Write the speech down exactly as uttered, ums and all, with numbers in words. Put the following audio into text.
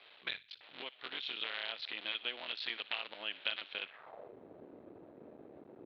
I mean, what producers are asking, they want to see the bottom line benefit